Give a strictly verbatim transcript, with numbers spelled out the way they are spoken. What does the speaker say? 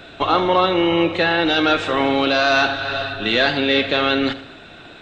أمرا كان مفعولا ليهلك من